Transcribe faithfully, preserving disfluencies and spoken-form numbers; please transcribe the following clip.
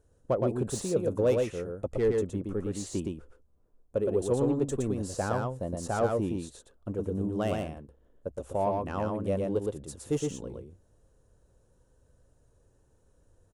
What we could see of the glacier appeared to be pretty steep, but it was only between the south and southeast, under the new land, that the fog now and again lifted sufficiently